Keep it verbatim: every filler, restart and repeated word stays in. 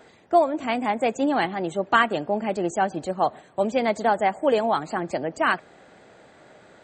跟我们谈一谈，在今天晚上你说八点公开这个消息之后，我们现在知道在互联网上整个炸。